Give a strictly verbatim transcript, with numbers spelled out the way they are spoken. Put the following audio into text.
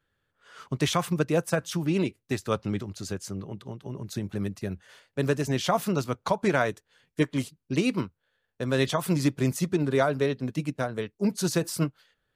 Und das schaffen wir derzeit zu wenig, das dort mit umzusetzen und, und, und, und zu implementieren. Wenn wir das nicht schaffen, dass wir Copyright wirklich leben, wenn wir nicht schaffen, diese Prinzipien in der realen Welt, in der digitalen Welt umzusetzen,